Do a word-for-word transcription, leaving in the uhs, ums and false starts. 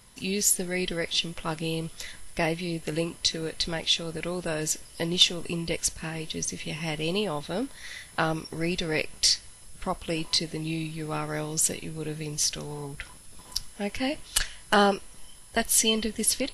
use the redirection plugin. I gave you the link to it to make sure that all those initial index pages, if you had any of them, um, redirect properly to the new U R Ls that you would have installed. Okay, um, that's the end of this video.